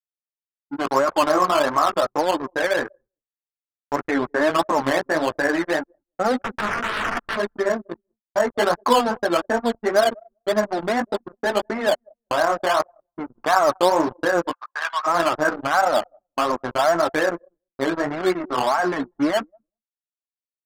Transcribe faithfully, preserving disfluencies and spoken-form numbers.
Les voy a poner una demanda a todos ustedes, porque ustedes no prometen, ustedes dicen, ay, que, ay, que las cosas se las hacemos llegar en el momento que usted lo pida. Vayan a chingar a todos ustedes, porque ustedes no saben hacer nada, más lo que saben hacer es venir y robarle el tiempo